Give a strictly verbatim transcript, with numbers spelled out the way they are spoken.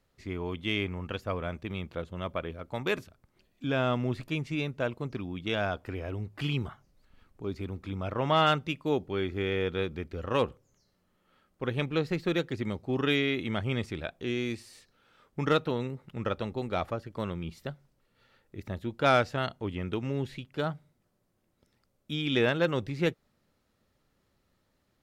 se oye en un restaurante mientras una pareja conversa. La música incidental contribuye a crear un clima. Puede ser un clima romántico o puede ser de terror. Por ejemplo, esta historia que se me ocurre, imagínensela, es un ratón, un ratón con gafas, economista, está en su casa oyendo música y le dan la noticia